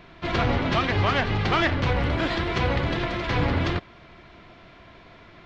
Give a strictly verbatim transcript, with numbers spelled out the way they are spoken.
வாங்க வாங்க வாங்க.